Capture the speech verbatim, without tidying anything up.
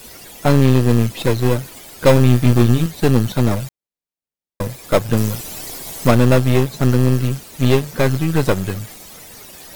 आंनि लोगोनि फिसाजोआ गावनि बिबैनि जोनोम सानाव गाबदोंमोन मानोना बियो सानदोंमोन दि बियो गाज्रि रोजाबदों।